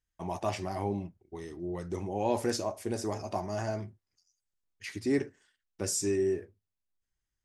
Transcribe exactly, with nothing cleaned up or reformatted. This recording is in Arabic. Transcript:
ما قطعش معاهم و- وودهم. اه في ناس في ناس الواحد قطع معاها مش كتير، بس